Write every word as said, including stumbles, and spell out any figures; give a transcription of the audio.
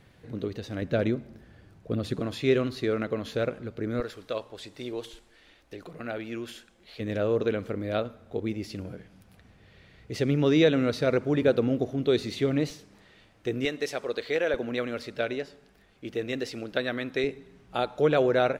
Desde el punto de vista sanitario, cuando se conocieron, se dieron a conocer los primeros resultados positivos del coronavirus generador de la enfermedad COVID diecinueve. Ese mismo día, la Universidad de la República tomó un conjunto de decisiones tendientes a proteger a la comunidad universitaria y tendientes simultáneamente a colaborar